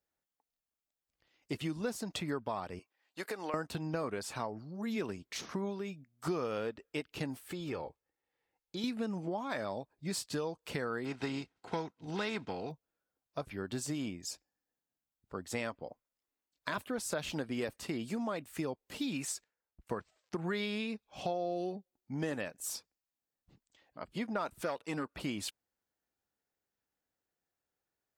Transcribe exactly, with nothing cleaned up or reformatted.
If you listen to your body, you can learn to notice how really, truly good it can feel, even while you still carry the, quote, label of your disease. For example, after a session of E F T, you might feel peace for three whole minutes. Now, if you've not felt inner peace